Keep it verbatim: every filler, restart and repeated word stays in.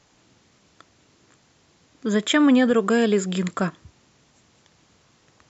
зачем мне другая лезгинка